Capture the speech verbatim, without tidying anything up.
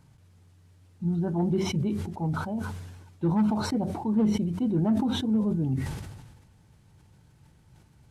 Nous avons décidé, au contraire, de renforcer la progressivité de l'impôt sur le revenu.